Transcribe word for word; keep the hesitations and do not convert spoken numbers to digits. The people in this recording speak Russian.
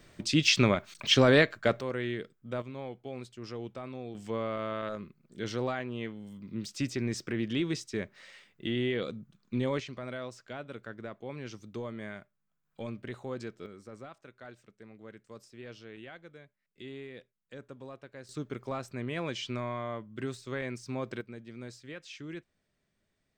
аутичного человека, который давно полностью уже утонул в желании мстительной справедливости. И мне очень понравился кадр, когда, помнишь, в доме он приходит за завтрак, Альфред ему говорит, вот свежие ягоды. И это была такая супер классная мелочь, но Брюс Уэйн смотрит на дневной свет, щурит.